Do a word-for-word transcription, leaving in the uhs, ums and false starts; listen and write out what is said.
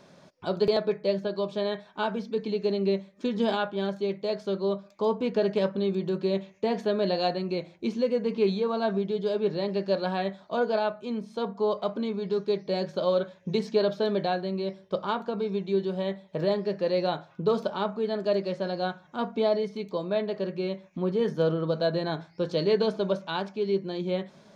अब देखिए यहाँ पे टेक्स्ट का ऑप्शन है, आप इस पे क्लिक करेंगे, फिर जो है आप यहाँ से टेक्स्ट को कॉपी करके अपनी वीडियो के टेक्स्ट में लगा देंगे। इसलिए कि देखिए ये वाला वीडियो जो अभी रैंक कर रहा है, और अगर आप इन सब को अपनी वीडियो के टेक्स्ट और डिस्क्रिप्शन में डाल देंगे तो आपका भी वीडियो जो है रैंक करेगा। दोस्त आपको ये जानकारी कैसा लगा, आप प्यारी सी कॉमेंट करके मुझे ज़रूर बता देना। तो चलिए दोस्त, बस आज के लिए इतना ही है।